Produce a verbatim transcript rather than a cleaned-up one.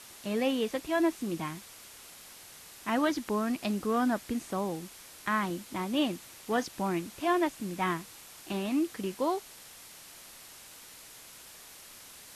엘에이에서 태어났습니다. I was born and grown up in Seoul. I, 나는 was born, 태어났습니다. and, 그리고